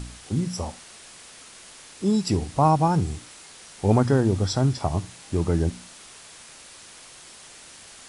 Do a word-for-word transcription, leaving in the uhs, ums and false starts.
很早。一九八八年，我们这儿有个山场，有个人。